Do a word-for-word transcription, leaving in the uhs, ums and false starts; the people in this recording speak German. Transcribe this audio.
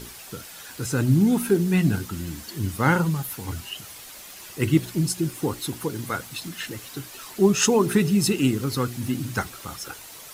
dass er nur für Männer glüht, in warmer Freundschaft. Er gibt uns den Vorzug vor dem weiblichen Geschlechte, und schon für diese Ehre sollten wir ihm dankbar sein.